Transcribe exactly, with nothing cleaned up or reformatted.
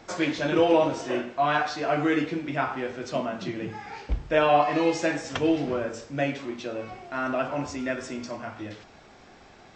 Speech, and in all honesty, I actually, I really couldn't be happier for Tom and Julie. They are, in all senses of all the words, made for each other, and I've honestly never seen Tom happier.